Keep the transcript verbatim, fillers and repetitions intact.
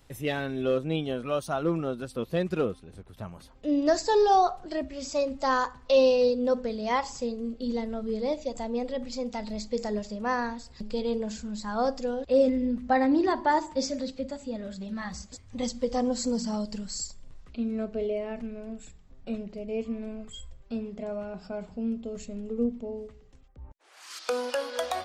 Decían los niños, los alumnos de estos centros. Les escuchamos. No solo representa eh, no pelearse y la no violencia, también representa el respeto a los demás, querernos unos a otros. El, para mí la paz es el respeto hacia los demás. Respetarnos unos a otros. En no pelearnos, en querernos, en trabajar juntos, en grupo.